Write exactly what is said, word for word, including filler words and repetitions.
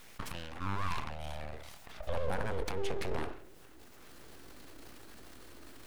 بره ما كانش كده.